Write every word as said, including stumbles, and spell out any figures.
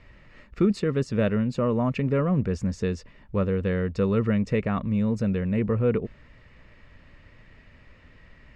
Food service veterans are launching their own businesses, whether they're delivering takeout meals in their neighborhood